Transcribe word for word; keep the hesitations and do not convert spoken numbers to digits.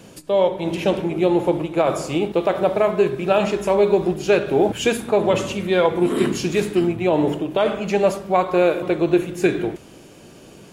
sto pięćdziesiąt milionów obligacji, to tak naprawdę w bilansie całego budżetu wszystko właściwie oprócz tych trzydziestu milionów tutaj idzie na spłatę tego deficytu.